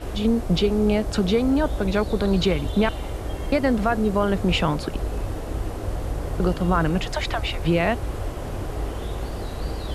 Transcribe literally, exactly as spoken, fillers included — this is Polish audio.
dziennie, codziennie od poniedziałku do niedzieli. Miał jeden, dwa dni wolne w miesiącu. Przygotowanym, znaczy coś tam się wie,